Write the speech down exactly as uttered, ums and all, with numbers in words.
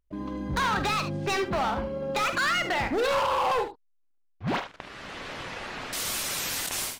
Oh, that's simple. That's Arbor! No!